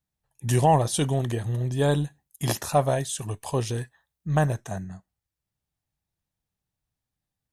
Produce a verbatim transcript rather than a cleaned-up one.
Durant la Seconde Guerre mondiale, il travaille sur le projet Manhattan.